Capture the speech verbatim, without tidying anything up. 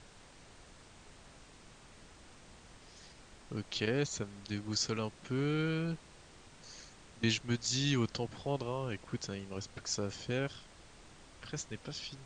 Ok, ça me déboussole un peu. Mais je me dis, autant prendre, hein. Écoute, hein, il me reste plus que ça à faire. Après, ce n'est pas fini.